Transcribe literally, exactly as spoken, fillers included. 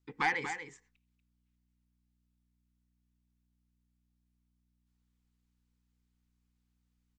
te pares.